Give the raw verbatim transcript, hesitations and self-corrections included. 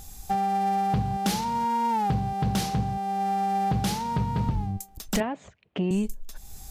Das G